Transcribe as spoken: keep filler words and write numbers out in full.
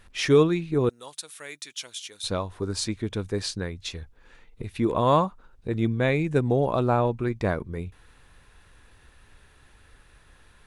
Surely you are not afraid to trust yourself with a secret of this nature. If you are, then you may the more allowably doubt me.